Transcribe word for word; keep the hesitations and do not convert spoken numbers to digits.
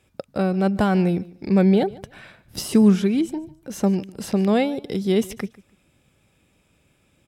э, на данный момент всю жизнь со, со мной есть как...